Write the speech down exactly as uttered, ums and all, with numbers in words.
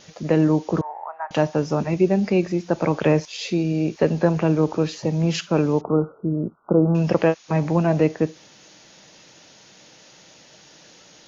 de lucru în această zonă. Evident că există progres și se întâmplă lucruri și se mișcă lucruri și trăim într-o perioadă mai bună decât